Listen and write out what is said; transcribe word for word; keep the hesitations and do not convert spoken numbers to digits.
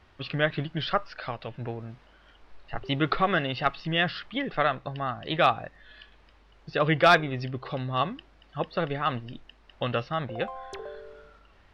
Hab ich gemerkt, hier liegt eine Schatzkarte auf dem Boden. Ich habe sie bekommen, ich habe sie mir erspielt, verdammt nochmal. Egal. Ist ja auch egal, wie wir sie bekommen haben. Hauptsache, wir haben sie. Und das haben wir.